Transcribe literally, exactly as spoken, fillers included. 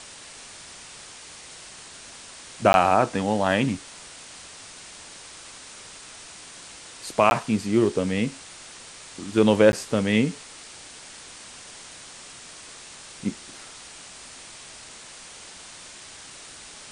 Dá, tem online. Sparking Zero também. Xenoverse também.